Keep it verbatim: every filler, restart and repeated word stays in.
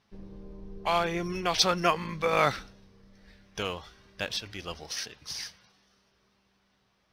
I am not a number. Though, that should be level six.